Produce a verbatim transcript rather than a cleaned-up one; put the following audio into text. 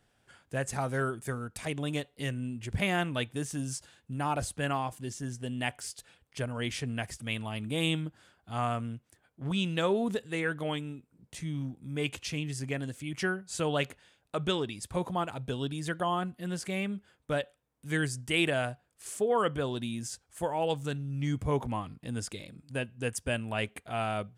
That's how they're they're titling it in Japan. Like, this is not a spinoff. This is the next generation, next mainline game. Um, we know that they are going to make changes again in the future. So, like, abilities. Pokemon abilities are gone in this game, but there's data for abilities for all of the new Pokemon in this game that, that's been, like, uh,